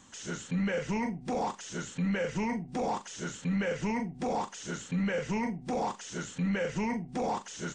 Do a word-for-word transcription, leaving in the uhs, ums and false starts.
boxes, metal boxes, metal boxes, metal boxes, metal boxes, metal boxes.